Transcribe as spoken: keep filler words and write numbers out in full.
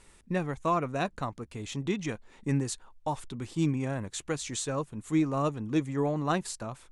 Never thought of that complication, did you, in this off to Bohemia and express yourself and free love and live your own life stuff?